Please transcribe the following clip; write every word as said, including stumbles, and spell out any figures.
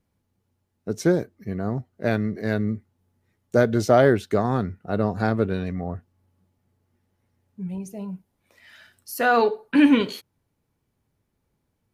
That's it, you know? And and that desire's gone. I don't have it anymore. Amazing. So